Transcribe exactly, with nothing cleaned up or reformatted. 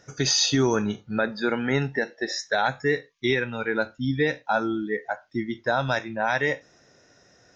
Le professioni maggiormente attestate erano relative alle attività marinare